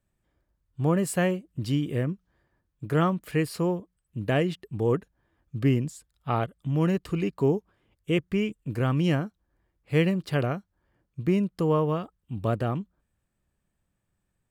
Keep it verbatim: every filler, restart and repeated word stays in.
ᱢᱚᱲᱮᱥᱟᱭ ᱡᱤᱮᱢ, ᱜᱨᱟᱢ Fresho diced broad beans ᱟᱨ ᱢᱚᱲᱮ ᱛᱷᱩᱞᱤ ᱠᱚ ᱮᱯᱤᱜᱟᱢᱤᱭᱟ ᱦᱮᱸᱲᱮᱢ ᱪᱷᱟᱲᱟ ᱵᱤᱱᱼᱛᱚᱣᱟᱭᱟᱜ ᱵᱟᱫᱟᱢ